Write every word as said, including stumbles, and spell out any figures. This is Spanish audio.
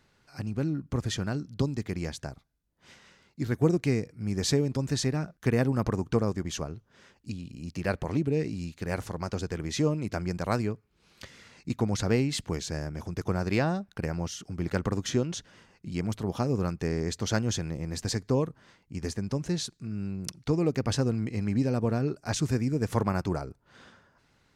a nivel profesional dónde quería estar. Y recuerdo que mi deseo entonces era crear una productora audiovisual y, y tirar por libre y crear formatos de televisión y también de radio. Y como sabéis, pues eh, me junté con Adrià, creamos Umbilical Productions y hemos trabajado durante estos años en, en este sector, y desde entonces mmm, todo lo que ha pasado en, en mi vida laboral ha sucedido de forma natural.